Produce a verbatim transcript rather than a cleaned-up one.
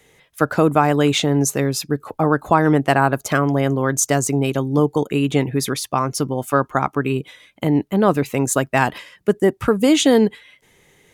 For code violations, there's requ- a requirement that out-of-town landlords designate a local agent who's responsible for a property and, and other things like that. But the provision